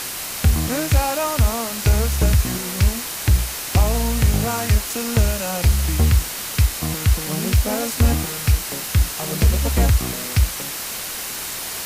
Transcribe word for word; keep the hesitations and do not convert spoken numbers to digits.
'Cause I don't understand you. Oh, you are yet to learn how to speak. When we first met, I will never forget.